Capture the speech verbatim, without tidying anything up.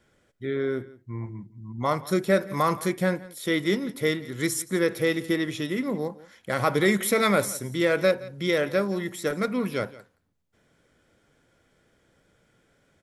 Ee, mantıken mantıken şey değil mi? Tel- riskli ve tehlikeli bir şey değil mi bu? Yani habire yükselemezsin. Bir yerde bir yerde o yükselme duracak.